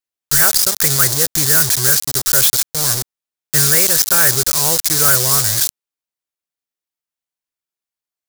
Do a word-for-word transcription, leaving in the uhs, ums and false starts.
Perhaps something might nip thee down from resting your precious form, and lay it aside with all to thy lies.